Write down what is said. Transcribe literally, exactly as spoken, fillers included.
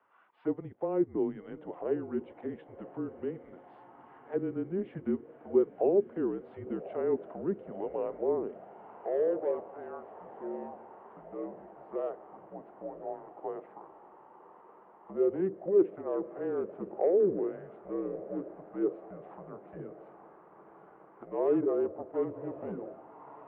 seventy-five million dollars into higher education deferred maintenance, and an initiative to let all parents see their child's curriculum online. All of our parents deserve to know exactly what's going on in the classroom. Without any question, our parents have always known what the best is for their kids. Tonight, I am proposing a bill